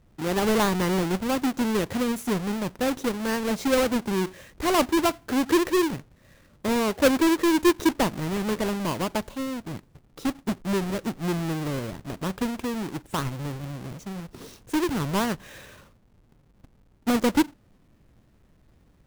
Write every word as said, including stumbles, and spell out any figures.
เนี่ยนะเวลานั้นเลยเพราะว่าจริงๆเนี่ยคะแนนเสียงมันแบบใกล้เคียงมากและเชื่อว่าจริงๆถ้าเราพูดว่าคือครึ่งๆเออคนครึ่งๆที่คิดแบบนั้นเนี่ยมันกำลังบอกว่าประเทศเนี่ยคิดอีกมุมและอีกมุมนึงเลยอ่ะแบบว่าครึ่งๆอีกฝ่ายนึงใช่ไหมซึ่งถามว่ามันจะพิ